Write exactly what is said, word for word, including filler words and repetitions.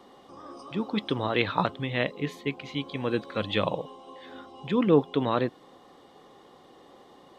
जो कुछ तुम्हारे हाथ में है इससे किसी की मदद कर जाओ। जो लोग तुम्हारे